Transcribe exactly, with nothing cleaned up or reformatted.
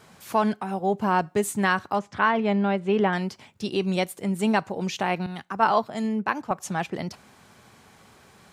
Von Europa bis nach Australien, Neuseeland, die eben jetzt in Singapur umsteigen, aber auch in Bangkok zum Beispiel in